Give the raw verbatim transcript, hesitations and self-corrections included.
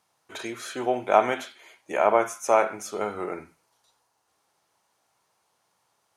Betriebsführung damit, die Arbeitszeiten zu erhöhen.